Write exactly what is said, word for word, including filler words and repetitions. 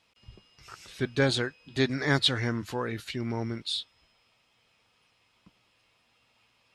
The desert didn't answer him for a few moments.